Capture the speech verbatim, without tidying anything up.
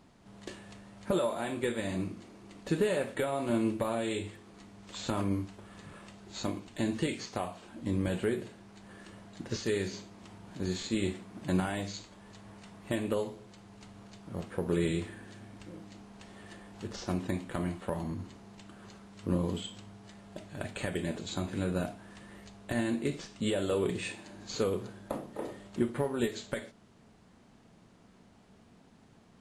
Hello, I'm Gavin. Today I've gone and buy some some antique stuff in Madrid. This is, as you see, a nice handle, or probably it's something coming from, who knows, a cabinet or something like that, and it's yellowish, so you probably expect